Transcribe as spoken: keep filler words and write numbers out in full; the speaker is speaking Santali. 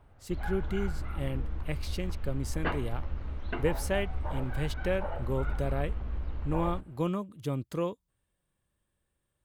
ᱥᱤᱠᱤᱣᱨᱤᱴᱤᱡ ᱮᱱᱰ ᱮᱠᱥᱪᱮᱧᱡ ᱠᱚᱢᱤᱥᱚᱱ ᱨᱮᱭᱟᱜ ᱳᱭᱮᱵᱽᱥᱟᱭᱤᱴ ᱤᱱᱵᱷᱮᱥᱴᱚᱨ ᱜᱚᱵᱷ ᱫᱟᱨᱟᱭ ᱱᱚᱣᱟ ᱜᱚᱱᱚᱠ ᱡᱚᱱᱛᱨᱚ